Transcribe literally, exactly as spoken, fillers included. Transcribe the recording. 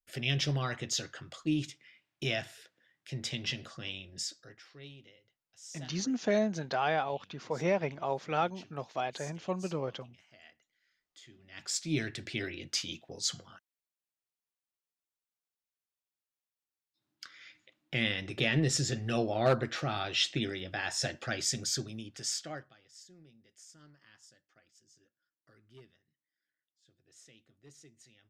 financial markets are complete if contingent claims are traded. In diesen Fällen sind daher auch die vorherigen Auflagen noch weiterhin von Bedeutung. To next year to period t equals one. And again, this is a no arbitrage theory of asset pricing, so we need to start by assuming that some asset prices are given. So for the sake of this example,